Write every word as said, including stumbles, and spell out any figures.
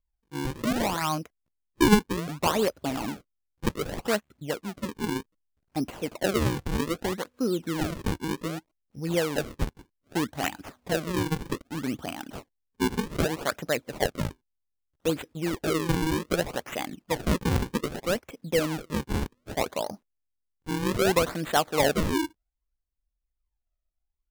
around, buy a plan, express what you can eat, and take all your favorite foods you want to eat in realistic food plans, realistic eating plans. So we start to break the fold. Is you a restriction. Restrict, then cycle. There was some self-love.